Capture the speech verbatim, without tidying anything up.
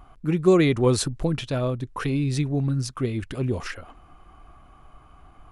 Grigory it was who pointed out the crazy woman's grave to Alyosha.